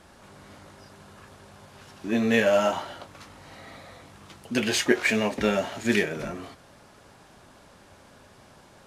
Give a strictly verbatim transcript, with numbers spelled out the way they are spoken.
in the uh, the description of the video then.